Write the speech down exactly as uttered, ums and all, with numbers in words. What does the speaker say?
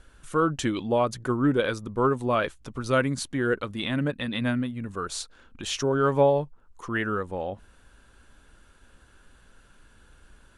referred to lauds Garuda as the bird of life, the presiding spirit of the animate and inanimate universe, destroyer of all, creator of all.